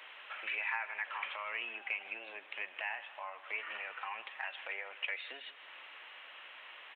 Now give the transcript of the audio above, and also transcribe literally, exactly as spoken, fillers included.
If you have an account already, you can use it with that or create a new account as per your choices.